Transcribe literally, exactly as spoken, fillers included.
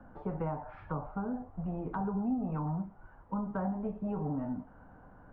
Werkstoffe wie Aluminium und seine Legierungen.